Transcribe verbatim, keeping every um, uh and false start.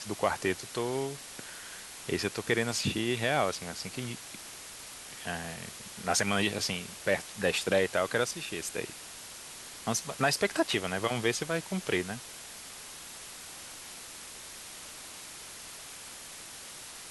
do quarteto, tô. Esse eu tô querendo assistir real, assim, assim que. é, na semana, de- assim, perto da estreia e tal, eu quero assistir esse daí. Mas na expectativa, né? Vamos ver se vai cumprir, né?